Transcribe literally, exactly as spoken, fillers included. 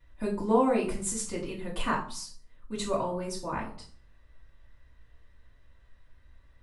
Her glory consisted in her caps, which were always white.